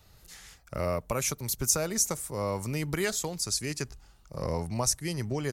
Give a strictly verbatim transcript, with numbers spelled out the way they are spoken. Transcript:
По расчетам специалистов, в ноябре солнце светит в Москве не более